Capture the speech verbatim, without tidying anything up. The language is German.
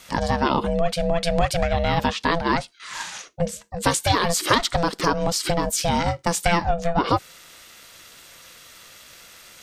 Also der war auch ein Multi, Multi, Multimillionär, der war steinreich. Und was der alles falsch gemacht haben muss finanziell, dass der irgendwie überhaupt